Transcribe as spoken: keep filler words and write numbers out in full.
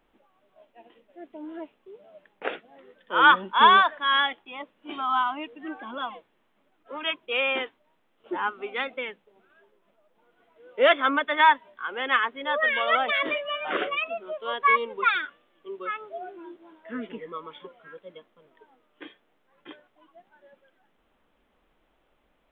Ah, ah, ka tasty bawa. Awet pun kalam. Ure taste. Sab bijal taste. Eh, hammat sir. Ame na asina to bolo bhai. To tin bus. Tin bus. Khan ki mama sab khabate dekh pa.